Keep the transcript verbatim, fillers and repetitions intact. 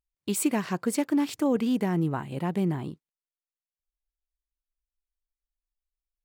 意志が薄弱な人をリーダーには選べない。